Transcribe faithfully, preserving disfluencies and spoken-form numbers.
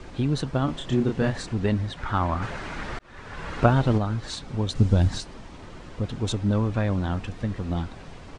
He was about to do the best within his power. Bad, alas, was the best, but it was of no avail now to think of that.